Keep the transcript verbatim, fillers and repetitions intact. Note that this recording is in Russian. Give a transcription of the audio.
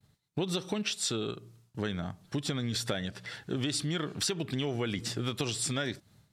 Вот закончится война, Путина не станет, весь мир, все будут на него валить. Это тоже сценарий.